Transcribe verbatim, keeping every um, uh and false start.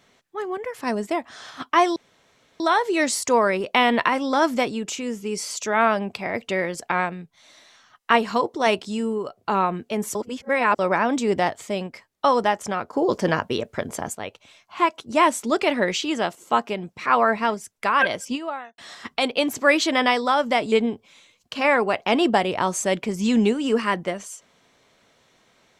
Oh, I wonder if I was there. I l love your story, and I love that you choose these strong characters, um, I hope, like, you, um, around you that think, "Oh, that's not cool to not be a princess," like, "Heck, yes, look at her, she's a fucking powerhouse goddess, you are an inspiration," and I love that you didn't care what anybody else said 'cause you knew you had this